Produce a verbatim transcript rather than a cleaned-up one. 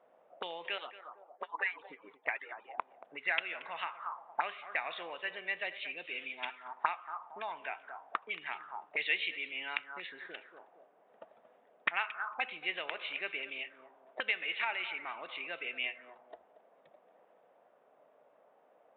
多个多个一起改变，你加个原括号，然后假如说我在这边再起一个别名啊，好 long int 给谁起别名啊？六十四。好了，那紧接着我起一个别名，这边没差类型嘛，我起一个别名。